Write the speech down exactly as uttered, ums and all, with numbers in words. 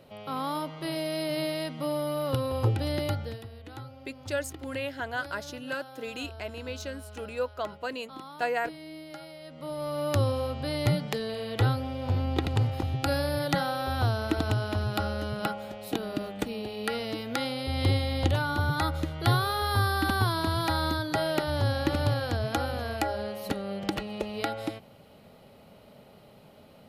pictures Pune हांगा आशिल्लो three D animation studio कंपनीन तयार